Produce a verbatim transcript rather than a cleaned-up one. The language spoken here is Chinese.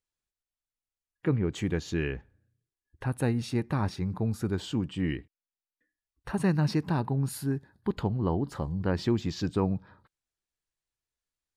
更有趣的是，他在一些大型公司的数据，他在那些大公司不同楼层的休息室中